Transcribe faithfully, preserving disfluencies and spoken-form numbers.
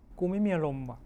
กูไม่มีอารมณ์ว่ะ